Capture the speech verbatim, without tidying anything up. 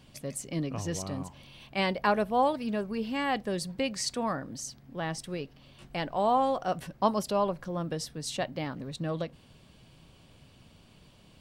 that's in existence. Oh, wow. And out of all of, you know, we had those big storms last week, and all of, almost all of Columbus was shut down. There was no, like,